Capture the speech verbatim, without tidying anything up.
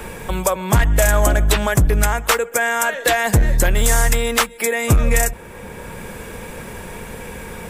நம்ப மாட்டேன் உனக்கு மட்டும் நான் கொடுப்பேன் ஆட்ட தனியா நீ நிக்கிற இங்க